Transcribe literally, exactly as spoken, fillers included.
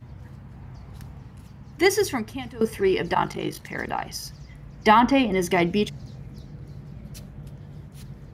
This is from Canto three of Dante's Paradise. Dante and his guide Beatrice